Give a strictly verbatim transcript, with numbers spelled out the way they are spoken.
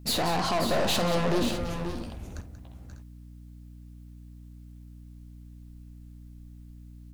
是爱好的生命力。